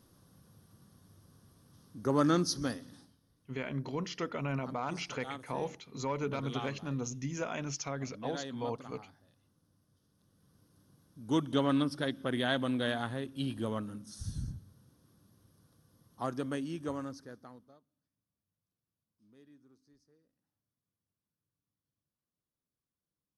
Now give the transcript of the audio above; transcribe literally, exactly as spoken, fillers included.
Governance में Wer ein Grundstück an einer Bahnstrecke kauft, sollte damit rechnen, dass diese eines Tages ausgebaut wird. Good governance का एक पर्याय बन गया है E-Governance. और जब मैं E-Governance कहता हूं तब मेरी दृष्टि से